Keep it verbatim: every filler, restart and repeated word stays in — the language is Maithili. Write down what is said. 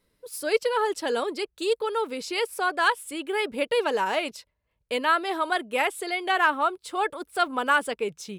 सोचि रहल छलहुँ जे की कोनो विशेष सौदा शीघ्रहि भेटयवला अछि। एनामे हमर गैस सिलेंडर आ हम छोट उत्सव मना सकैत छी।